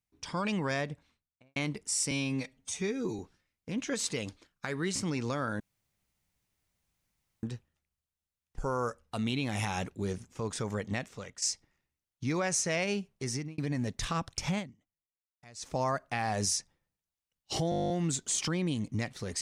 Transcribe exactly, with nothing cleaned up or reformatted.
Turning Red, and Sing two. Interesting. I recently learned, per a meeting I had with folks over at Netflix, U S A isn't even in the top ten as far as homes streaming Netflix.